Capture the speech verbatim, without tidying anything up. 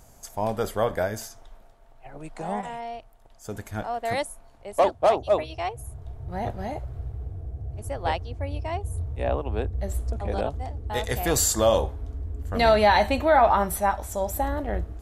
Let's follow this road, guys. Where are we going? Right. So the cat. Oh, there is. Is oh, it oh, laggy oh. for you guys? What? What? Is it laggy for you guys? Yeah, a little bit. It's, it's okay a little though. Bit? Okay. It, it feels slow. For no, me. yeah, I think we're on Soul Sand or